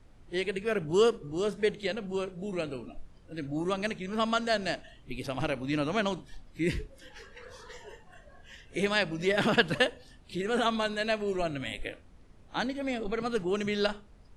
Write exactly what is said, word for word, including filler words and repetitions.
ඒකට කිව්වා burst bed කියන බූරුවන් දුන්නා. ඉතින් බූරුවන් ගැන කිසිම සම්බන්ධයක් නැහැ. ඒකේ සමහර බුදිනවා තමයි. නමුත් එහෙමයි බුදියාවට කිසිම සම්බන්ධයක් නැහැ බූරුවන් මේක. අනික මේ ඔබට මතක ගෝනි බිල්ලා